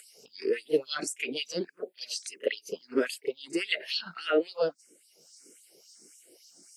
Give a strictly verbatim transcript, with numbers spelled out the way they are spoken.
январской недели, почти третьей январской недели, мы